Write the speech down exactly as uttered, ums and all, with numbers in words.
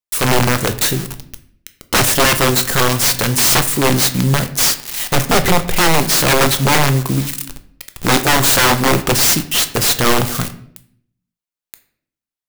from another too. As levels cast and sufferers unite, and weeping parents are as one in grief, we also will beseech the starry height.